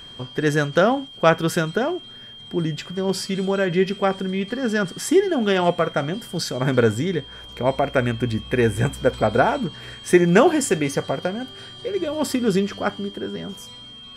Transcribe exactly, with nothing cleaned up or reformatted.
Trezentão, quatrocentão. Político tem auxílio moradia de quatro mil e trezentos. Se ele não ganhar um apartamento funcional em Brasília, que é um apartamento de trezentos metros quadrados, se ele não receber esse apartamento, ele ganha um auxíliozinho de quatro mil e trezentos.